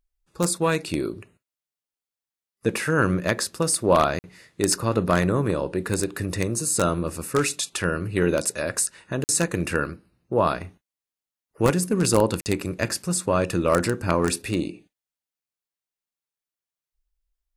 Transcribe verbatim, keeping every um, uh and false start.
plus y cubed. The term x plus y is called a binomial because it contains a sum of a first term, here that's x, and a second term, y. What is the result of taking x plus y to larger powers p?